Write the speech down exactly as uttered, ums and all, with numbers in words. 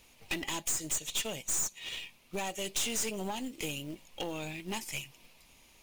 an absence of choice, rather choosing one thing or nothing.